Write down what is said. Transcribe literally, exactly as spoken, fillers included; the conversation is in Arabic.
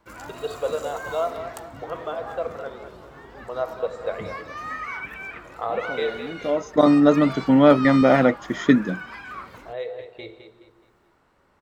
بالنسبة لنا احنا مهمة أكثر من المناسبة السعيدة. عارف كيف؟ انت اصلا لازم تكون واقف جنب اهلك في الشدة.